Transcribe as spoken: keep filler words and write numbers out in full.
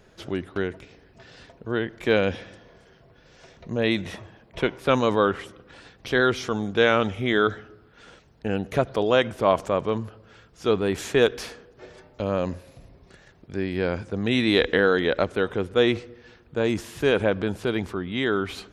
This week, Rick, Rick uh, made took some of our chairs from down here and cut the legs off of them so they fit um, the uh, the media area up there, because they they sit have been sitting for years